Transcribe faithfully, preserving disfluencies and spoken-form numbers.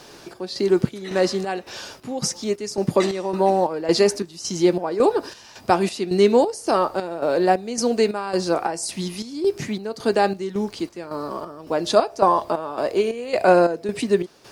décroché le prix Imaginal pour ce qui était son premier roman, La geste du sixième royaume, paru chez Mnemos. Euh, La Maison des Mages a suivi, puis Notre-Dame des Loups, qui était un, un one-shot, hein, euh, et euh, depuis deux mille